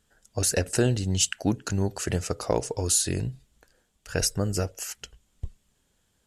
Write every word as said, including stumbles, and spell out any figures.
Aus Äpfeln, die nicht gut genug für den Verkauf aussehen, presst man Saft.